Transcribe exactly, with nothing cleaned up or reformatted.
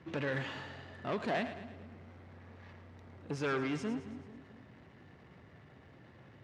Jupiter. Okay. Is there a reason?